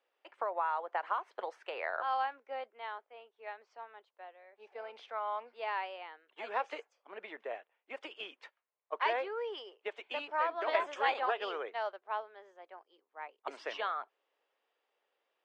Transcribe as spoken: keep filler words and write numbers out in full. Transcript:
for a while with that hospital scare. Oh, I'm good now, thank you. I'm so much better. You feeling strong? Yeah, I am. You I have just... to... I'm going to be your dad. You have to eat, okay? I do eat. You have to the eat and, don't, is, and drink I don't regularly. Eat, no, the problem is, is I don't eat right. I'm it's junk.